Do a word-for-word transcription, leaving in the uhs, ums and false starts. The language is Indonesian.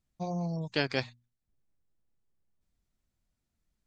Oh, oke oke.